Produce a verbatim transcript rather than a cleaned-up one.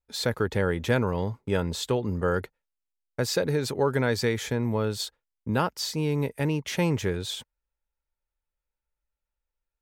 Secretary-General Jens Stoltenberg, has said his organization was not seeing any changes